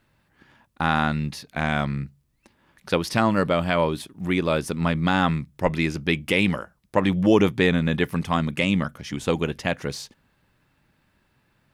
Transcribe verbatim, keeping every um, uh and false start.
And um, because I was telling her about how I was realised that my mum probably is a big gamer. Probably would have been in a different time a gamer because she was so good at Tetris.